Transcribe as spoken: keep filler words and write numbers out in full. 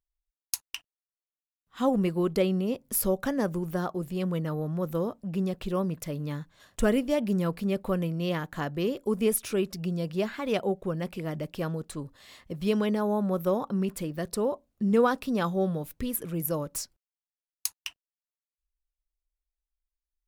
Hau mĩgũnda-inĩ, coka na thutha ũthiĩ mwena wa ũmotho nginya kilomita inya. Twarithia nginya ũkinye kona-inĩ ya kambĩ, ũthiĩ straight nginyagia harĩa ũkuona kĩganda kĩa mũtu. Thiĩ mwena wa ũmotho mita ithatũ, nĩ wakinya Home of Peace Resort.